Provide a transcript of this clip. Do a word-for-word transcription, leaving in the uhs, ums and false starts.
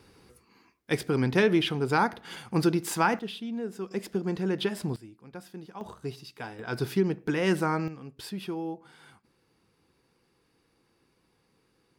experimentell, wie ich schon gesagt. Und so die zweite Schiene, so experimentelle Jazzmusik. Und das finde ich auch richtig geil. Also viel mit Bläsern und Psycho.